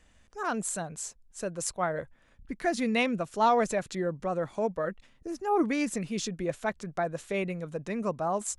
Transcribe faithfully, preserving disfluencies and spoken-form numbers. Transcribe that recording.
"Nonsense," said the squire. "Because you named the flowers after your brother Hobart is no reason he should be affected by the fading of the dingle bells.